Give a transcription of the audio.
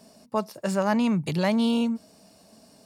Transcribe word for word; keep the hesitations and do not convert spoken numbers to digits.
pod zeleným bydlení